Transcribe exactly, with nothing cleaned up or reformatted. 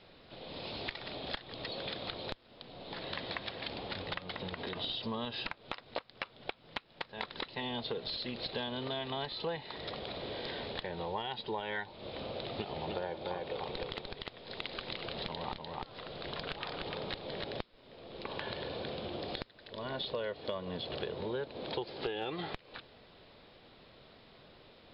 Everything good smush. Tap the can so it seats down in there nicely. Okay, and the last layer. No, my bag, bag, on. Don't rock, don't rock. Last layer of filling needs to be a little thin.